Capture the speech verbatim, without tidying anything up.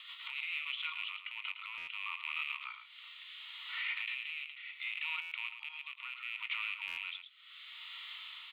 He was also taught of God to love one another. And indeed, he knew it taught all the brethren which are in all